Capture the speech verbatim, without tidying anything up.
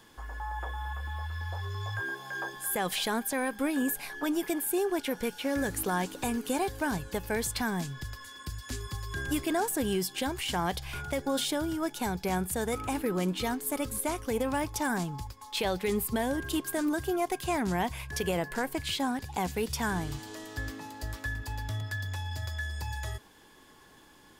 Self-shots are a breeze when you can see what your picture looks like and get it right the first time. You can also use Jump Shot that will show you a countdown so that everyone jumps at exactly the right time. Children's Mode keeps them looking at the camera to get a perfect shot every time.